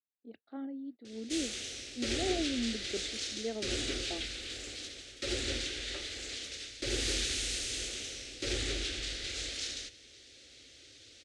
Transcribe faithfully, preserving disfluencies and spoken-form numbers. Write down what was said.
Yeqqar-iyi-d wul-iw yella wayen meggeb i telliḍ d ṣṣeḥḥa.